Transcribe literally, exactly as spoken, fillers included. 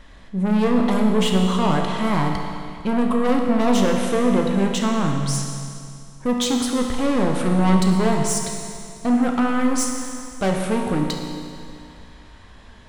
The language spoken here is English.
Real anguish of heart had, in a great measure, faded her charms. Her cheeks were pale from want of rest, and her eyes, by frequent